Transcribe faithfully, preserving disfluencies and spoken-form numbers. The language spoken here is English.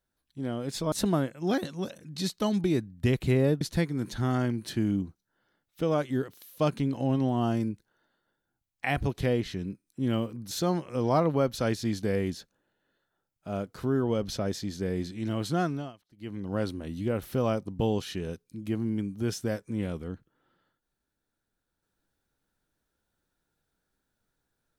You know, it's like somebody, let, let, just don't be a dickhead. Just taking the time to fill out your fucking online application. You know, some a lot of websites these days, uh, career websites these days, you know, it's not enough to give them the resume. You got to fill out the bullshit, give them this, that, and the other.